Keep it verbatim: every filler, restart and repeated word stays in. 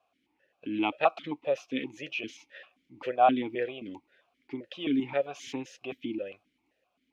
La patro poste edziĝis kun alia virino, kun kiu li havas ses gefilojn.